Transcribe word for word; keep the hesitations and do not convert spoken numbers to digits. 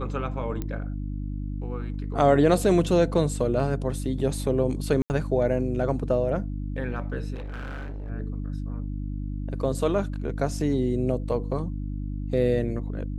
consola favorita? ¿O en qué A ver, yo no soy mucho de consolas de por sí, yo solo soy más de jugar en la computadora. En la P C. Ah, ya, con razón. De consolas c- casi no toco. En,